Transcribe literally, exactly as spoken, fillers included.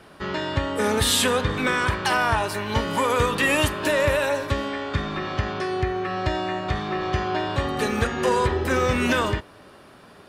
Well, I shut my eyes and the world is dead. Then I open up.